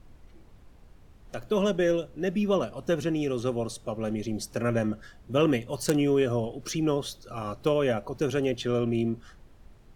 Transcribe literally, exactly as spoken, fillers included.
Tak tohle byl nebývale otevřený rozhovor s Pavlem Jiřím Strnadem. Velmi oceňuji jeho upřímnost a to, jak otevřeně čelil mým